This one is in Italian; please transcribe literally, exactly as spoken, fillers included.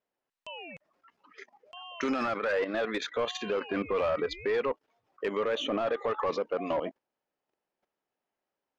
Tu non avrai i nervi scossi dal temporale, spero, e vorrai suonare qualcosa per noi.